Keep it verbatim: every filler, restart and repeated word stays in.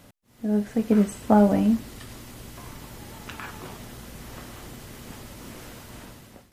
It looks like it is flowing.